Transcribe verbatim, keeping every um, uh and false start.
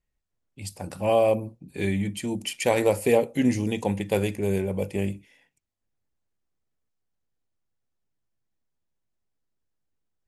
Instagram, euh, YouTube, tu, tu arrives à faire une journée complète avec euh, la batterie.